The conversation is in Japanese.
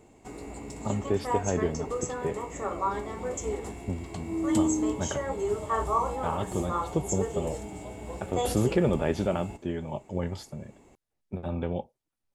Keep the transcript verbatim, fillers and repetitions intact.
安定して入るようになってきて、うんうん、まあなんかあとなんか一つ思ったのはやっぱ続けるの大事だなっていうのは思いましたね。何でも